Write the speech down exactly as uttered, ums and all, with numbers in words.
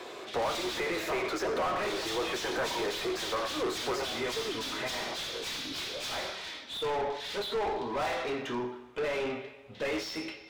podem ter efeitos endócrinos. Eu acrescentaria efeitos endócrinos positivos. So let's go right into plain basic